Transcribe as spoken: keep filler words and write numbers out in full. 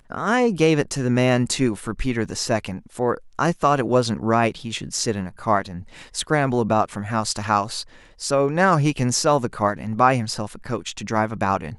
I gave it to the man, too, for Peter the Second, for I thought it wasn't right he should sit in a cart and scramble about from house to house, so now he can sell the cart and buy himself a coach to drive about in.